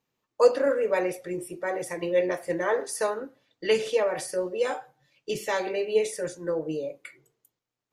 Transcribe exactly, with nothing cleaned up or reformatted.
Otros rivales principales a nivel nacional son Legia Varsovia y Zagłębie Sosnowiec.